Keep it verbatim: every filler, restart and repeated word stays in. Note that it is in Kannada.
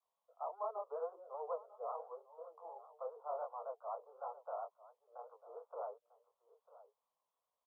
ಅಮ್ಮನ ಬೆರಳಿ ನೋವನ್ನೀಗ ವೈದ್ಯರಿಗೂ ಪರಿಹಾರ ಮಾಡಕ್ಕಾಗಿಲ್ಲ ಅಂತ ನಂಗೆ ಬೇಸರ ಆಯ್ತು.